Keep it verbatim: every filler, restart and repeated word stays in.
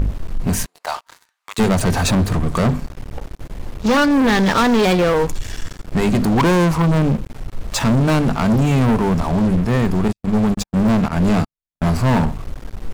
였습니다. 유재 가사를 다시 한번 들어볼까요? 장난 아니에요. 네, 이게 노래에서는 장난 아니에요로 나오는데 노래 제목은 장난 아니야 라서